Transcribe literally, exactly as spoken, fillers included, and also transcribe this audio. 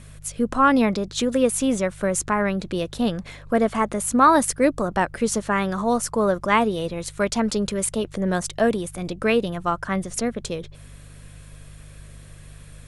who poniarded Julius Caesar for aspiring to be a king, would have had the smallest scruple about crucifying a whole school of gladiators for attempting to escape from the most odious and degrading of all kinds of servitude.